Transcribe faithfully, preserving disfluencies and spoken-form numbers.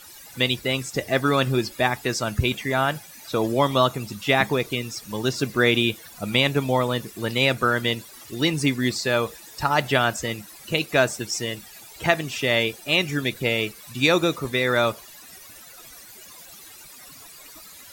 Many thanks to everyone who has backed us on Patreon. So a warm welcome to Jack Wickens, Melissa Brady, Amanda Moreland, Linnea Berman, Lindsay Russo, Todd Johnson, Kate Gustafson, Kevin Shea, Andrew McKay, Diogo Cravero,